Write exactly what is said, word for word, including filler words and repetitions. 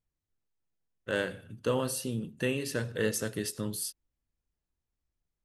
É, então, assim, tem essa, essa questão.